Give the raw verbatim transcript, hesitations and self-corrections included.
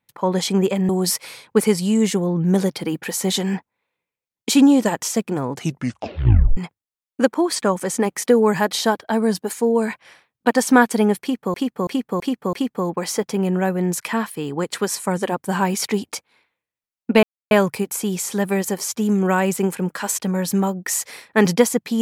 polishing the nose with his usual military precision. She knew that signalled he'd be gone. The post office next door had shut hours before, but a smattering of people, people, people, people, people were sitting in Rowan's cafe, which was further up the high street. Belle could see slivers of steam rising from customers' mugs and disappearing